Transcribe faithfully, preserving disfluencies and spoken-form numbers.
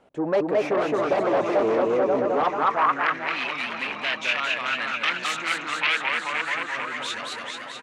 To make to assurance demonstrate in drop track.